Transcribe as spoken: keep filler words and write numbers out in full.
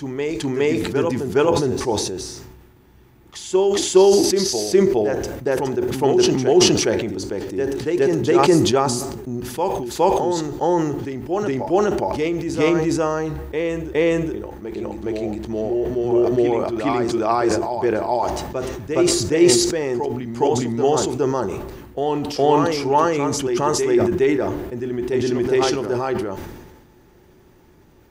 to make, to make the development, the development process so so simple, simple that, that from the from motion, the motion tracking perspective, that they that can they just can just focus, focus on, on the important the important part, game design, game design, and and you know making you know, it making it more more more appealing, appealing to the eyes, better art. Better art. But they but spend, they spend probably, probably most of the money, most of the money on trying, on trying to translate, to translate the, data the data and the limitation, and the limitation of the Hydra. Of the Hydra.